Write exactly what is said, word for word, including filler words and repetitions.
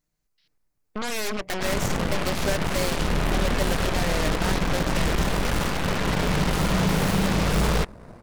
No, dije, tal vez tengo suerte y no me lo tira de verdad, entonces